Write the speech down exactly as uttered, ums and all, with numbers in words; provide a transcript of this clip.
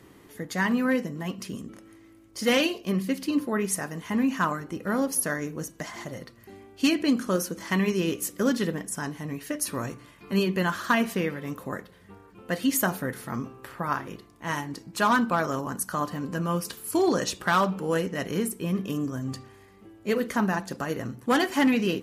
for January the nineteenth. Today, in fifteen forty-seven, Henry Howard, the Earl of Surrey, was beheaded. He had been close with Henry the eighth's illegitimate son, Henry Fitzroy, and he had been a high favorite in court. But he suffered from pride, and John Barlow once called him the most foolish, proud boy that is in England. It would come back to bite him. One of Henry the eighth's